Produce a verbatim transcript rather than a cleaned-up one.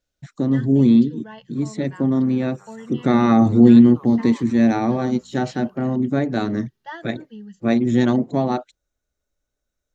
ficando ruim, e se a economia ficar ruim no contexto geral, a gente já sabe para onde vai dar, né? Vai, vai gerar um colapso.